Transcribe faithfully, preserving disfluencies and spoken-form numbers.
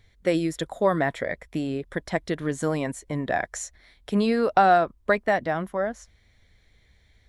they used a core metric, the Protected Resilience Index. Can you uh, break that down for us?